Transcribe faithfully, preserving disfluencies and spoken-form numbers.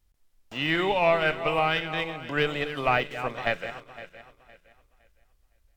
You are a blinding, brilliant light from heaven.